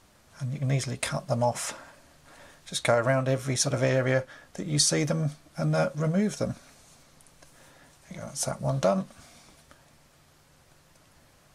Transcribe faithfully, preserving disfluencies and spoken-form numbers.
and you can easily cut them off. Just go around every sort of area that you see them and uh, remove them. There you go, that's that one done.